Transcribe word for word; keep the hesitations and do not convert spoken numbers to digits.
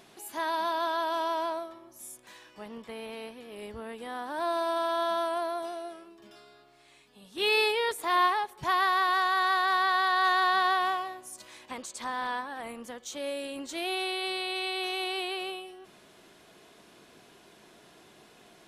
house when they were young. Years have passed and times are changing.